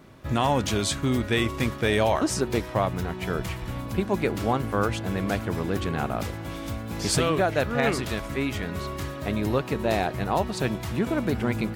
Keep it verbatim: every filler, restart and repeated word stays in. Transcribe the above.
Acknowledges who they think they are. This is a big problem in our church. People get one verse and they make a religion out of it. So, so you got that true. passage in Ephesians, and you look at that, and all of a sudden you're going to be drinking